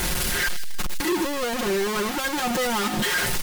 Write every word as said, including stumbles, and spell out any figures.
我很我的方向对吗？